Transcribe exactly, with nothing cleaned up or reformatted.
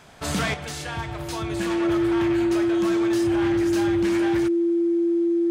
Straight to shack, I find me so when I crack, like the light when it's dark, it's dark, it's dark.